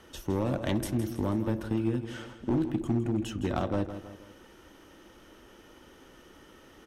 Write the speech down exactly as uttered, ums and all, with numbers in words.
vor, einzelne Forenbeiträge ohne Begründung zu bearbeiten